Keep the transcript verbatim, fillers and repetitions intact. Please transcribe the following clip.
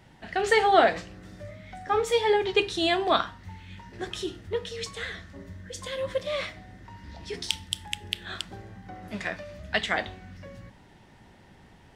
Come say hello. Come say hello to the camera. Looky, looky, who's that? Who's that over there? Yuki. Okay, I tried.